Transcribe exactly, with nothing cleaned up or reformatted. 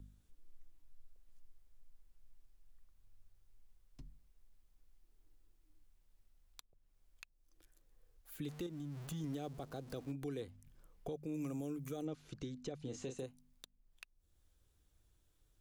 Flete ni di nya baka dakun bole ko kun ngramon juana fite cha fiensese